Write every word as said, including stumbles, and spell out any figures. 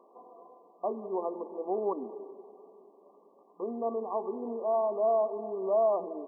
أيها المسلمون، إن من عظيم آلاء الله